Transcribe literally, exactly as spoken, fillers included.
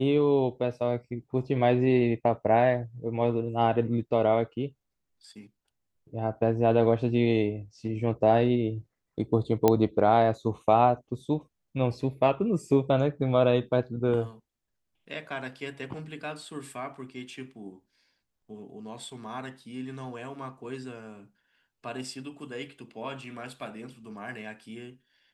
E o pessoal aqui curte mais ir pra praia. Eu moro na área do litoral aqui. Sim. E a rapaziada gosta de se juntar e, e curtir um pouco de praia, surfar. Tu surfa? Não, surfar tu não surfa, né? Que tu mora aí perto do. Não. É, cara, aqui é até complicado surfar porque, tipo, o, o nosso mar aqui, ele não é uma coisa parecido com o daí que tu pode ir mais pra dentro do mar, né? Aqui